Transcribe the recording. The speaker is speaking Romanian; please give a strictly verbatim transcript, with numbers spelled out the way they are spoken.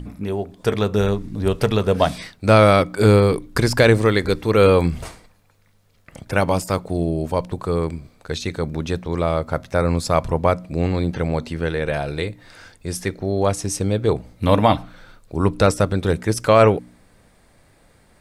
e o târlă de, e o târlă de bani. Da, crezi că are vreo legătură treaba asta cu faptul că, că știi că bugetul la capitală nu s-a aprobat? Unul dintre motivele reale este cu A S S M B-ul. Normal. Cu lupta asta pentru el. Crezi că are